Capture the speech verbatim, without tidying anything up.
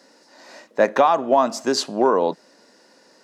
that God wants this world